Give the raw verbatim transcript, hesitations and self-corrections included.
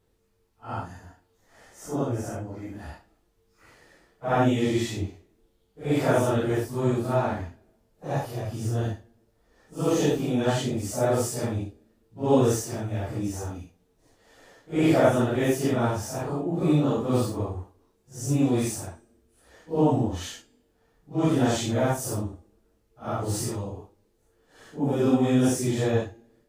Amen. Slove sa modlíme. Páni Ježiši, prichádzame pred Tvoju tvár, takí, akí sme, so všetkými našimi starostiami, bolestiami a krízami. Prichádzame pred Teba s takou úprimnou prosbou. Zmiluj sa, pomôž, buď našim radcom a posilou. Uvedomujeme si, že